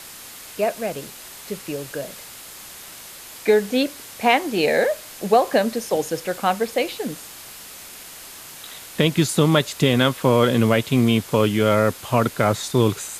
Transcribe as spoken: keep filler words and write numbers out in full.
Get ready to feel good. Gurdeep Pandya, welcome to Soul Sister Conversations. Thank you so much, Dana, for inviting me for your podcast, Soul